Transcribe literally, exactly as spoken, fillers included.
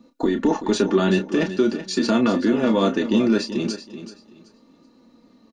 Kui puhkuseplaanid tehtud, siis annab ülevaade kindlasti.